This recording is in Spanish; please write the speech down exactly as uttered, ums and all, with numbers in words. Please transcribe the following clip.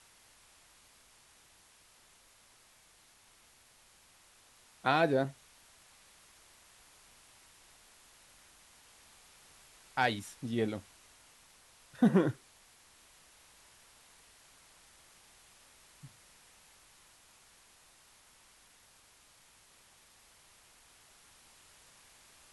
Ah, ya. Ice, hielo.